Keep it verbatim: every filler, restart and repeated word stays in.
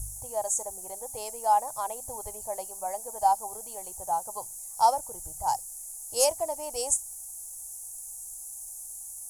மத்திய அரசிடம் இருந்து தேவையான அனைத்து உதவிகளையும் வழங்குவதாக உறுதியளித்ததாகவும் அவர் குறிப்பிட்டார். ஏற்கனவே தேச